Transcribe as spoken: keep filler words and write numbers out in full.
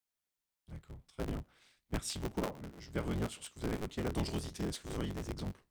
D'accord, très bien. Merci beaucoup. Alors, je vais revenir sur ce que vous avez évoqué, la dangerosité. Est-ce que vous auriez des exemples?